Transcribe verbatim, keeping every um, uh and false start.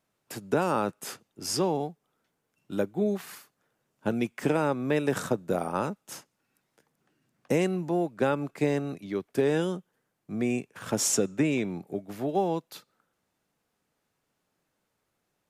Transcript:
דעת זו לגוף הנקרא מלך הדעת, אין בו גם כן יותר מחסדים וגבורות